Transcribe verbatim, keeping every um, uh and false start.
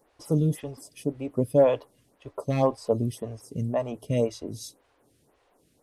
Solutions should be preferred to cloud solutions in many cases.